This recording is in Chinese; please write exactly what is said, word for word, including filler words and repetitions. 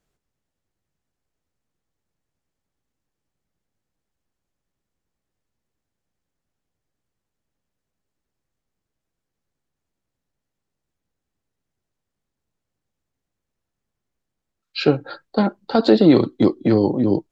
是，但他最近有有有有